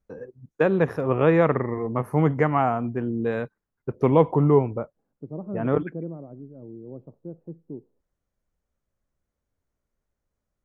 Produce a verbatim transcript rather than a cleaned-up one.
ده اللي خ- غير مفهوم الجامعة عند ال- الطلاب كلهم بقى. بصراحه انا يعني يقول بحب لك كريم عبد العزيز قوي، هو شخصيه تحسه